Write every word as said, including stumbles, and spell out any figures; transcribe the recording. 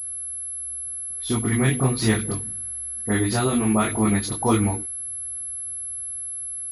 Su primer concierto, realizado en un barco en Estocolmo.